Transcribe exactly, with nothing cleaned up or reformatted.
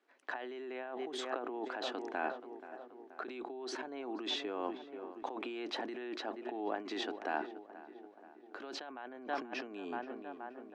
갈릴레아 호숫가로 가셨다. 그리고 산에 오르시어 거기에 자리를 잡고 앉으셨다. 그러자 많은 군중이